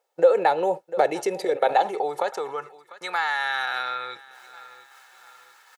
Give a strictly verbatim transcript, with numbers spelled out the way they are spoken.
đỡ nắng luôn. Bà đi trên thuyền bà nắng thì ôi quá trời luôn. Nhưng mà